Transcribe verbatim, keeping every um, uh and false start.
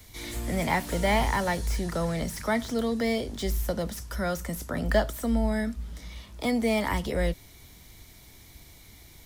And then after that, I like to go in and scrunch a little bit just so the curls can spring up some more. And then I get ready.